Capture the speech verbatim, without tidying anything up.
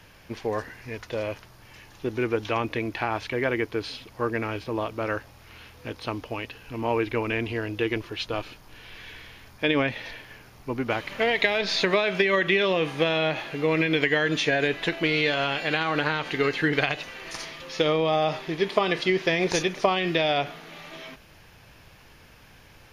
for. It, uh, it's a bit of a daunting task. I got to get this organized a lot better at some point. I'm always going in here and digging for stuff. Anyway, we'll be back. Alright guys, survived the ordeal of uh, going into the garden shed. It took me uh, an hour and a half to go through that. So uh, I did find a few things. I did find uh,